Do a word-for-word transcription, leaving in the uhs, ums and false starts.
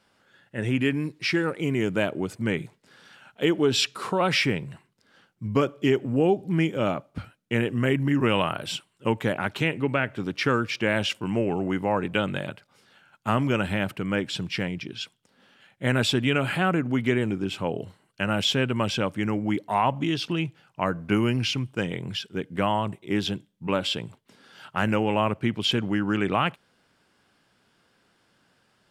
And he didn't share any of that with me. It was crushing, but it woke me up and it made me realize, okay, I can't go back to the church to ask for more. We've already done that. I'm going to have to make some changes. And I said, you know, how did we get into this hole? And I said to myself, you know, we obviously are doing some things that God isn't blessing. I know a lot of people said we really like